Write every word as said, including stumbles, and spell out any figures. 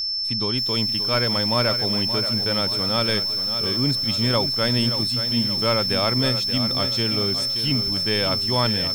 fi dorit o implicare mai mare a comunității internaționale în sprijinirea Ucrainei, inclusiv prin livrarea de arme. Știm acel schimb de avioane